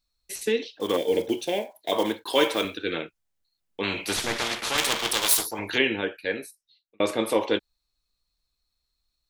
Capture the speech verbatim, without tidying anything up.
oder, oder Butter, aber mit Kräutern drinnen. Und das schmeckt dann wie Kräuterbutter, was du vom Grillen halt kennst. Und das kannst du auf dein